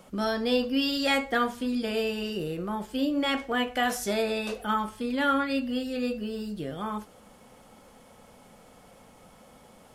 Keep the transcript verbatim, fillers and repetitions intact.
Mon aiguille est enfilée, et mon fil n'est point cassé, enfilant l'aiguille, l'aiguille, enfilant.